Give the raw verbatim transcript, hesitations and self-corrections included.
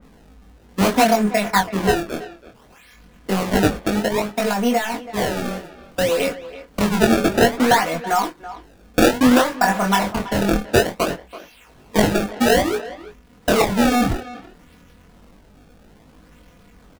no se rompe fácilmente. Desde el punto de vista de la vida, pues, necesitamos tres pilares, ¿no? Tres pilares para formar esta relación. La relación, el ayuno